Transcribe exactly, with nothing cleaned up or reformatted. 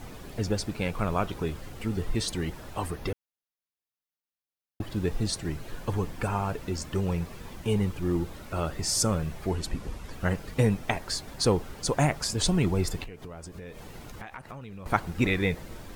as best we can chronologically through the history of redemption, through the history of what God is doing in and through uh, his son for his people, right? And Acts. So, so Acts, there's so many ways to characterize it that I, I don't even know if I can get it in